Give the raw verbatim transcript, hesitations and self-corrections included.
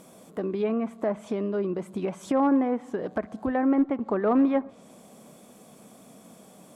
También está haciendo investigaciones, particularmente en Colombia.